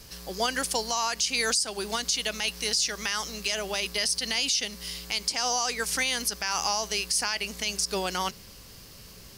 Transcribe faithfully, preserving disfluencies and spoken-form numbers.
a wonderful lodge here, so we want you to make this your mountain getaway destination and tell all your friends about all the exciting things going on.